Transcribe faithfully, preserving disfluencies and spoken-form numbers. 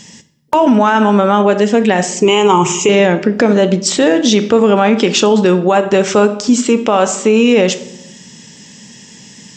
Pour moi, mon moment what the fuck de la semaine, en fait, un peu comme d'habitude, j'ai pas vraiment eu quelque chose de what the fuck qui s'est passé. Je